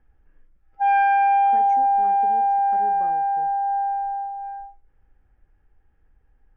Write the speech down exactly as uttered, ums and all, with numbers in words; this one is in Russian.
хочу смотреть рыбалку